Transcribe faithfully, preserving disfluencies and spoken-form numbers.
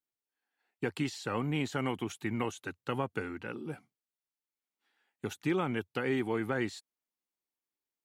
ja kissa on niin sanotusti nostettava pöydälle. Jos tilannetta ei voi väistää,